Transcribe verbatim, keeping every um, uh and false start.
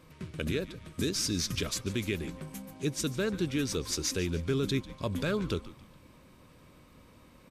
And yet, this is just the beginning. Its advantages of sustainability are bound to